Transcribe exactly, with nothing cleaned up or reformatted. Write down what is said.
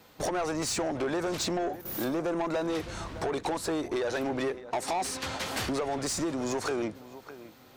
Premières éditions de l'Eventimo, l'événement de l'année pour les conseils et agents immobiliers en France. Nous avons décidé de vous offrir une